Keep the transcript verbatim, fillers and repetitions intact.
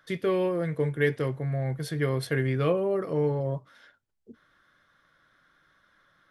Sitio en concreto, como, qué sé yo, servidor o